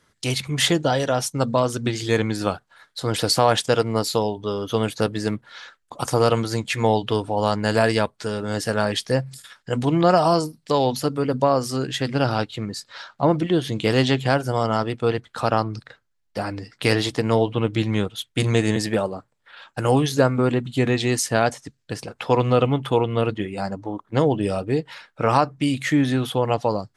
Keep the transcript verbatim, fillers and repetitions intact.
Geçmişe dair aslında bazı bilgilerimiz var. Sonuçta savaşların nasıl olduğu, sonuçta bizim atalarımızın kim olduğu falan, neler yaptığı mesela işte. Yani bunlara az da olsa böyle bazı şeylere hakimiz. Ama biliyorsun gelecek her zaman abi böyle bir karanlık. Yani gelecekte ne olduğunu bilmiyoruz. Bilmediğimiz bir alan. Hani o yüzden böyle bir geleceğe seyahat edip mesela torunlarımın torunları diyor. Yani bu ne oluyor abi? Rahat bir iki yüz yıl sonra falan.